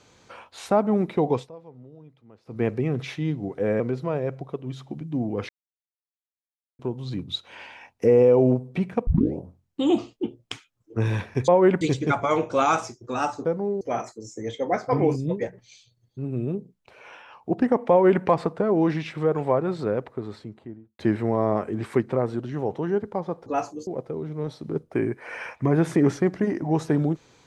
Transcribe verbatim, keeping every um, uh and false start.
Sabe um que eu gostava muito, mas também é bem antigo? É a mesma época do Scooby-Doo, acho que produzidos. É o Pica-Pau. Qual ele Gente, Pica-Pau é um clássico, clássico, é no... clássico, assim. Acho que é o mais famoso. Uhum. Uhum. O Pica-Pau, ele passa até hoje, tiveram várias épocas, assim, que ele teve uma... Ele foi trazido de volta. Hoje ele passa até, até hoje no S B T. Mas, assim, eu sempre gostei muito